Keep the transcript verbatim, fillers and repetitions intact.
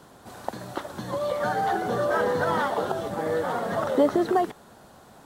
This is my